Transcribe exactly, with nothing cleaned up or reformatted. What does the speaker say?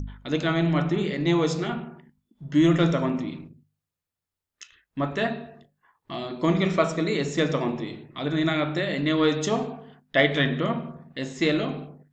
ಅದಕ್ಕೆ ನಾವೇನು ಮಾಡ್ತೀವಿ, ಎನ್ ಎ ಓ ಎಸ್ನ ಬ್ಯೂಟಲ್ ತಗೊತೀವಿ, ಮತ್ತು ಕೋನಿಕಲ್ ಫ್ಲಾಸ್ಕಲ್ಲಿ ಎಸ್ ಸಿ ಎಲ್ ತೊಗೊತೀವಿ. ಅದರಿಂದ ಏನಾಗುತ್ತೆ, N A O H ಟೈಟ್ರೆಂಟು, S C L